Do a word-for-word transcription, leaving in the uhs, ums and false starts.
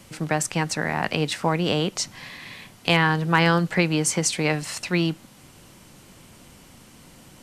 from breast cancer at age forty-eight, and my own previous history of three